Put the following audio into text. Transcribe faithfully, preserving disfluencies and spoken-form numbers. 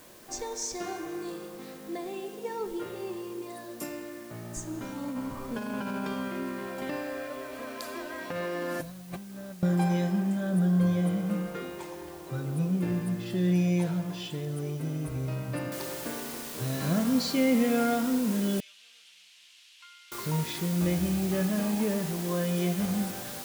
就像你没有一秒曾后悔。那么年，那么年，关于是一号水里面，海岸线越让人总是美得越蜿蜒。